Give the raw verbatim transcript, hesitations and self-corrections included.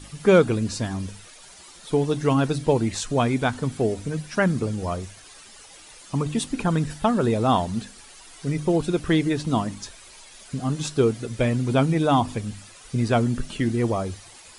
A gurgling sound saw the driver's body sway back and forth in a trembling way, and was just becoming thoroughly alarmed when he thought of the previous night and understood that Ben was only laughing in his own peculiar way.